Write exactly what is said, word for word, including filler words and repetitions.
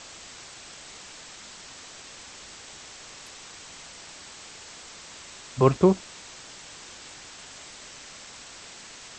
بورتو.